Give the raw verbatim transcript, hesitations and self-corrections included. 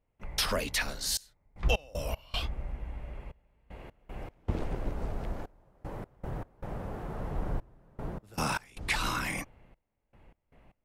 Traitors. All. Thy kind.